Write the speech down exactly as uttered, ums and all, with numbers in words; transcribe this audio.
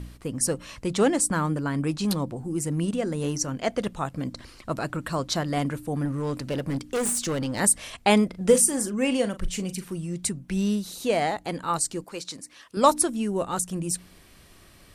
things. So they join us now on the line, Reggie Ngcobo, who is a media liaison at the Department of Agriculture, Land Reform and Rural Development, is joining us. And this is really an opportunity for you to be here and ask your questions. Lots of you were asking these